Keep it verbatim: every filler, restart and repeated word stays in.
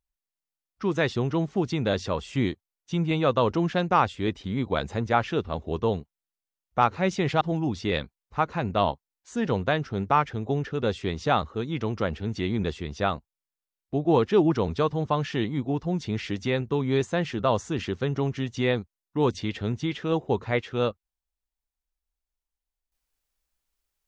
住在雄中附近的小旭，今天要到中山大学体育馆参加社团活动。打开线上通路线，他看到四种单纯搭乘公车的选项和一种转乘捷运的选项。不过，这五种交通方式预估通勤时间都约三十到四十分钟之间。若骑乘机车或开车，